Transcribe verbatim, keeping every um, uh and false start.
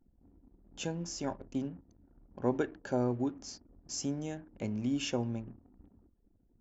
Chng Seok Tin Robet Carr Woods Senior and Lee Shao Meng